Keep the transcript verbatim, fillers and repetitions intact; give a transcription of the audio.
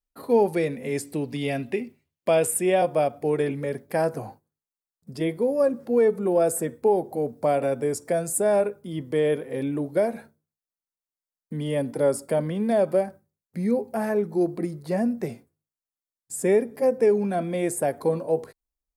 Joven estudiante paseaba por el mercado. Llegó al pueblo hace poco para descansar y ver el lugar. Mientras caminaba, vio algo brillante. Cerca de una mesa con objetos